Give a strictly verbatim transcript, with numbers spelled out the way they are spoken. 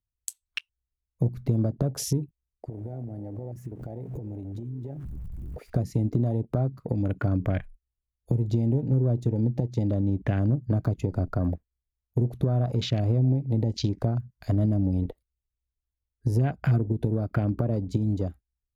Okutemba takisi kuruga aha mwanya gw'abasirikare omuri Jinja kuhika Centenary Park omuri Kampala. Orugyendo n'orwa kiromita kyenda n'itaano n'akacweka kamwe rurikutwara eshaaha emwe n'endakiika ana na mwenda. Za aha ruguuto rwa Kampala Jinja.